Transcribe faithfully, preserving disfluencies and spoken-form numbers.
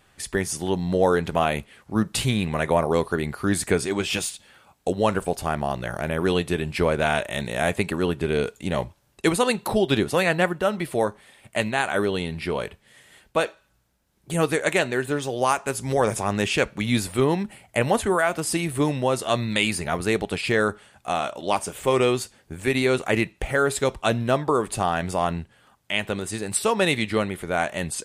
experiences a little more into my routine when I go on a Royal Caribbean cruise, because it was just a wonderful time on there, and I really did enjoy that, and I think it really did a, you know, it was something cool to do, something I'd never done before, and that I really enjoyed. But, you know, there, again, there's there's a lot that's more that's on this ship. We use Voom, and once we were out to sea, Voom was amazing. I was able to share uh, lots of photos, videos. I did Periscope a number of times on Anthem of the Seas, and so many of you joined me for that, and